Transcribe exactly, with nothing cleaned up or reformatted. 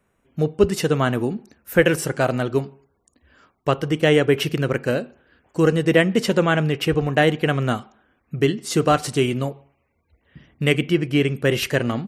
മുപ്പത് ശതമാനവും ഫെഡറൽ സർക്കാർ നൽകും. പദ്ധതിക്കായി അപേക്ഷിക്കുന്നവർക്ക് കുറഞ്ഞത് രണ്ട് ശതമാനം നിക്ഷേപമുണ്ടായിരിക്കണമെന്ന് ബിൽ ശുപാർശ ചെയ്യുന്നു. നെഗറ്റീവ് ഗിയറിംഗ് പരിഷ്കരണം